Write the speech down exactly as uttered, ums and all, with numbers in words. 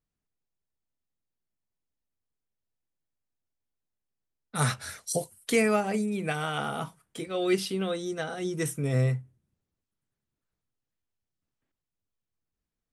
あ、ホッケはいいな。ホッケが美味しいのいいな。いいですね。